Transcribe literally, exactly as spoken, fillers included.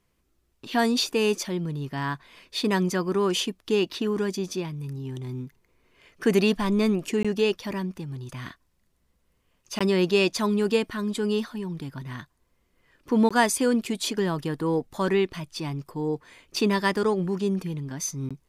현 시대의 젊은이가 신앙적으로 쉽게 기울어지지 않는 이유는 그들이 받는 교육의 결함 때문이다. 자녀에게 정욕의 방종이 허용되거나 부모가 세운 규칙을 어겨도 벌을 받지 않고 지나가도록 묵인되는 것은